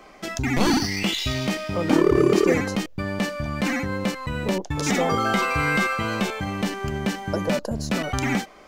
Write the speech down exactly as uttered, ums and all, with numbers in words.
Oh no, he's dead. Well, a star. I got that star.